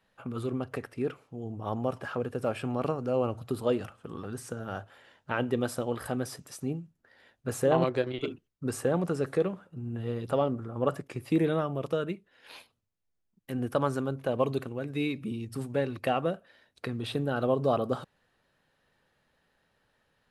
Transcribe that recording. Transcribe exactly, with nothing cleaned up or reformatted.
بزور مكة كتير وعمرت حوالي تلاتة وعشرين مرة، ده وأنا كنت صغير في ال- لسه عندي مثلا أقول خمس ست سنين. بس أنا اه مت... جميل. بس أنا متذكره إن طبعا بالعمرات الكتير اللي أنا عمرتها دي، إن طبعا زي ما أنت برضو كان والدي بيطوف بيا الكعبة، كان بيشن على برضو على ظهر